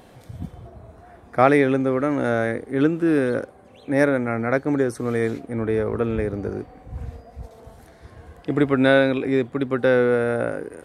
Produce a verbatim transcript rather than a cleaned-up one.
காலை எழுந்தவுடன் எழுந்து நேர நடக்க முடியாத சூழ்நிலையில் என்னுடைய உடல்நிலை இருந்தது. இப்படிப்பட்ட நேரங்கள் இப்படிப்பட்ட